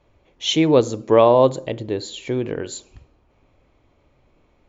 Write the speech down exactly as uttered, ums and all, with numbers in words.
She was broad at the shoulders.